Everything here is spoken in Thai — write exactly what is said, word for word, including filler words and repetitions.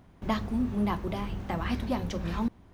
ด่ากูมึงด่ากูได้แต่ว่าให้ทุกอย่างจบในห้อง